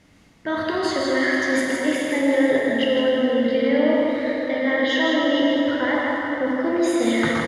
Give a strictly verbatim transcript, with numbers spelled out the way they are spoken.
Portant sur l'artiste espagnol Joan Miró, elle a Jean-Louis Prat pour commissaire.